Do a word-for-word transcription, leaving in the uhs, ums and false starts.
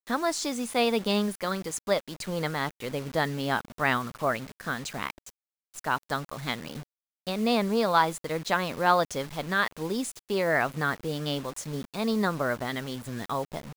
How much does he say the gang's going to split between 'em after they've done me up brown according to contract? Scoffed Uncle Henry. And Nan realized that her giant relative had not the least fear of not being able to meet any number of enemies in the open.